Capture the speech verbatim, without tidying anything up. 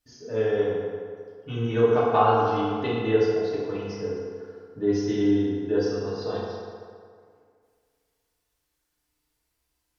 é, em nível capaz de entender as consequências desse, dessas ações.